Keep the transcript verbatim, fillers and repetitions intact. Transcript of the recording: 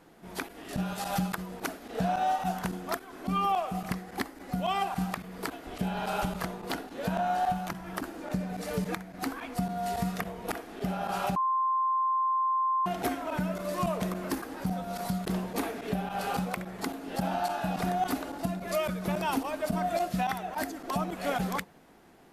Pode cantar, pode cantar, bate palma e canta.